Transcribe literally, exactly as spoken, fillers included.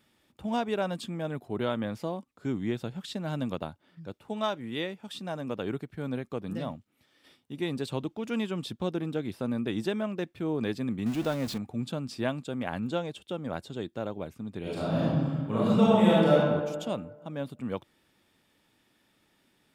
통합이라는 측면을 고려하면서 그 위에서 혁신을 하는 거다. 그러니까 통합 위에 혁신하는 거다. 이렇게 표현을 했거든요. 네. 이게 이제 저도 꾸준히 좀 짚어드린 적이 있었는데 이재명 대표 내지는 민주당의 지금 공천 지향점이 안정에 초점이 맞춰져 있다라고 말씀을 드렸잖아요. 물론 한동훈 위원장 추천하면서 좀 역